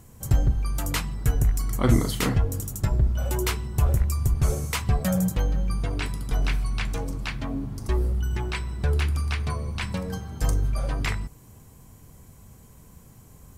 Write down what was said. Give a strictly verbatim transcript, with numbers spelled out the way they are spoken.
I think that's fair.